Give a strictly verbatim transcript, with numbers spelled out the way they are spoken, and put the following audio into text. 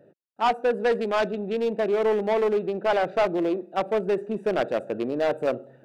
Astăzi vezi imagini din interiorul mall-ului din Calea Șagului. A fost deschis în această dimineață.